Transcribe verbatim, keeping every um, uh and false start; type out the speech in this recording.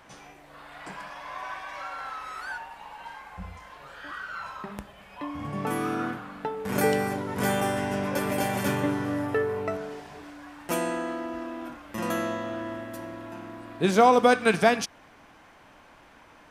This is all about an adventure.